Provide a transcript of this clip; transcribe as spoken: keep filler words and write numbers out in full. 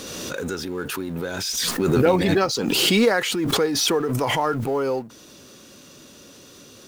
Does he wear tweed vests with a No, V-neck? He doesn't. He actually plays sort of the hard-boiled